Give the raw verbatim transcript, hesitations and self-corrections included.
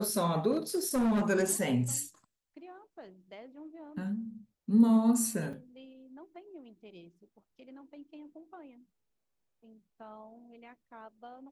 São adultos ou são Não, são adolescentes? crianças, dez e onze anos. Ah, nossa. Ele não tem nenhum interesse, porque ele não tem quem acompanha. Então, ele acaba não